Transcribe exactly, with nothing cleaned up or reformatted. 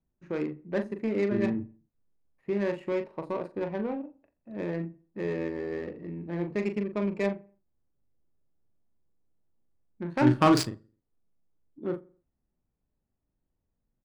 شوية، بس فيها ايه بقى؟ مم. فيها شوية خصائص كده حلوة. آه، آه، انا محتاج التيم يكون من كام؟ من من خمسة. خمسة.